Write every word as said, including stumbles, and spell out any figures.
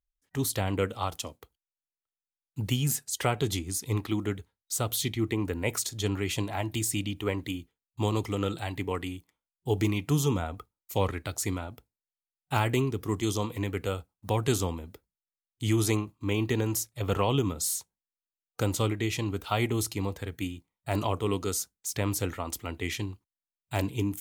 to standard R CHOP. These strategies included substituting the next generation anti-C D twenty monoclonal antibody obinutuzumab for rituximab, adding the proteasome inhibitor bortezomib, using maintenance everolimus, consolidation with high-dose chemotherapy and autologous stem cell transplantation, and in